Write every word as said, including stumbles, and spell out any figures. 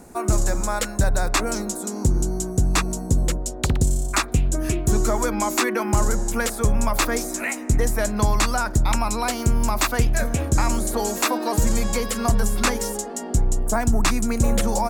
One of the man that I grew into. Took away my freedom, I replaced it with my faith. They said no luck, I'm aligning my fate. I'm so focused, fumigating all the snakes. Time will give meaning to all